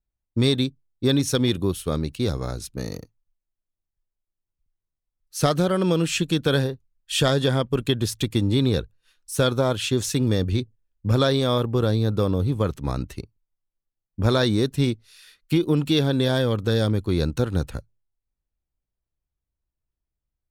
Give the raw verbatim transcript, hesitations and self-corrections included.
میری یعنی سمیر گوسوامی کی آواز میں۔ سادھارن منشیہ کی طرح شاہجہاں پور کے ڈسٹرکٹ انجینئر سردار شیو سنگھ میں بھی بھلائیاں اور برائیاں دونوں ہی ورتمان تھیں۔ بھلائی یہ تھی کہ ان کے یہاں نیائے اور دیا میں کوئی انتر نہ تھا۔